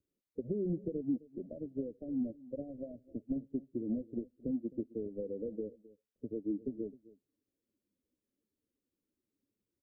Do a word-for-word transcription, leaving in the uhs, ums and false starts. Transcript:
To były mi kierownicy, bardzo fajna sprawa, szesnaście kilometrów spędzi towarowego przechodzącego